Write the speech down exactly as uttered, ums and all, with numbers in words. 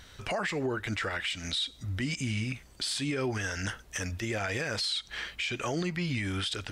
Partial word contractions B E, C O N, and D I S should only be used at the